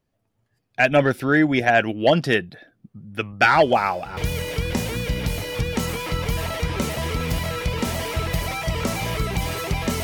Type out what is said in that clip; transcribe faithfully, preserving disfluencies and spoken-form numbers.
At number three, we had Wanted, the Bow Wow album.